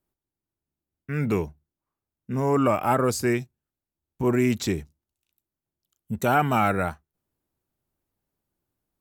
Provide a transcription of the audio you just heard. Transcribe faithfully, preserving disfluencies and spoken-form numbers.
ndụ n'ụlọ arụsị pụrụ iche nke a maara